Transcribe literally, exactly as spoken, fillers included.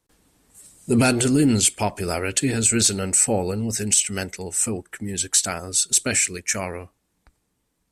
The mandolin's popularity has risen and fallen with instrumental folk music styles, especially choro.